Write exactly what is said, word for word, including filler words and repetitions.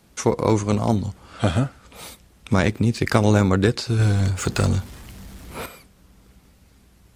voor, over een ander. Uh-huh. Maar ik niet. Ik kan alleen maar dit uh, vertellen.